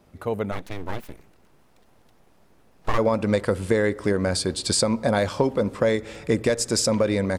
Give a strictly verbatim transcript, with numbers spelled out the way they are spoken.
COVID nineteen briefing. I wanted to make a very clear message to some, and I hope and pray it gets to somebody in Mexico.